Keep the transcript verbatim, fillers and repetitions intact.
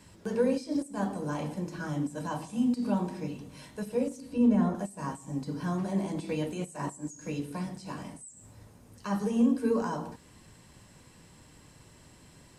Liberation is about the life and times of Aveline de Grandpré, the first female assassin to helm an entry of the Assassin's Creed franchise. Aveline grew up